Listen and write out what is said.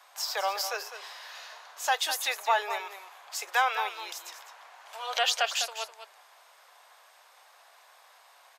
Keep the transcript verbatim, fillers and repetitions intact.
все равно сочувствие к больным всегда оно есть. Ну, даже так, что вот